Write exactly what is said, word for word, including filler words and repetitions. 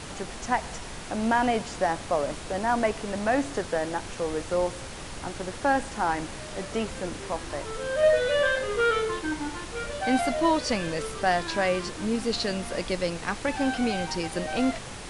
to protect and manage their forests. They're now making the most of their natural resource and for the first time a decent profit. In supporting this fair trade, musicians are giving African communities an income